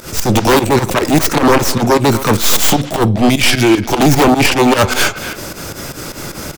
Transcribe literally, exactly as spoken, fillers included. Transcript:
se dogodi nekakva iskrena, mora se dogoditi nekakav sukob, mišljenja, kolizija mišljenja.